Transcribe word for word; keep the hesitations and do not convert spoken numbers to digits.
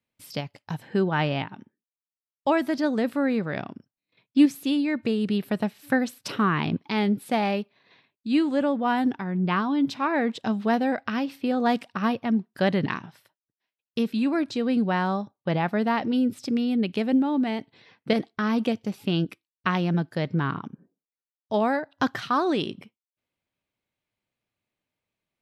of who I am. Or the delivery room. You see your baby for the first time and say, you little one are now in charge of whether I feel like I am good enough. If you are doing well, whatever that means to me in a given moment, then I get to think I am a good mom. Or a colleague.